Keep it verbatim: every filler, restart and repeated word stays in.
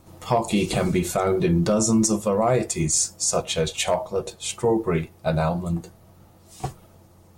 Pocky can be found in dozens of varieties, such as chocolate, strawberry, and almond.